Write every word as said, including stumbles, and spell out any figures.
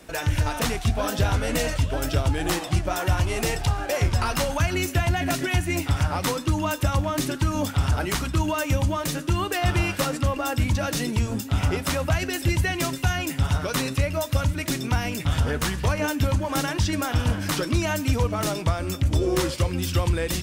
I tell you, keep on jamming it, keep on jamming it, keep on ranging it. Hey, I go wily style like a crazy. I go do what I want to do, and you could do what you want to do, baby, cause nobody judging you. If your vibe is peace, then you're fine, cause they take no conflict with mine. Every boy and girl, woman and she man, join me and the whole parang band. Oh, strum the strum, let it